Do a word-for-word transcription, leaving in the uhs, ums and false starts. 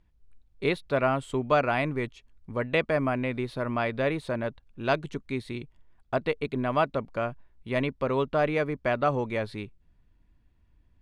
ਇਸ ਤਰ੍ਹਾਂ ਸੂਬਾ ਰਾਏਨ ਵਿੱਚ ਵੱਡੇ ਪੈਮਾਨੇ ਦੀ ਸਰਮਾਏਦਾਰੀ ਸਨਅਤ ਲੱਗ ਚੁੱਕੀ ਸੀ ਅਤੇ ਇੱਕ ਨਵਾਂ ਤਬਕਾ ਯਾਨੀ ਪਰੋਲਤਾਰੀਆ ਵੀ ਪੈਦਾ ਹੋ ਗਿਆ ਸੀ।